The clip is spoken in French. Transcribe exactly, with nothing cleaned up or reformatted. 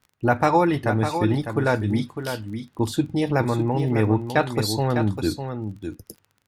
La parole est à Monsieur Nicolas Dhuicq, pour soutenir l'amendement numéro quatre cent vingt-deux.